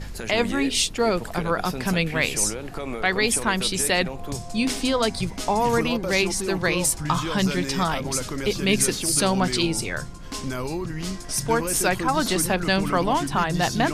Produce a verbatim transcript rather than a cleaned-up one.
every stroke of her upcoming race. By race time, she said, "You feel like you've already raced the race a hundred times. It makes it so much easier." Sports psychologists have known for a long time that mental